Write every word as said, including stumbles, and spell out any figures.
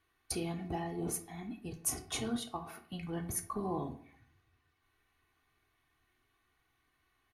Christian values and its Church of England school.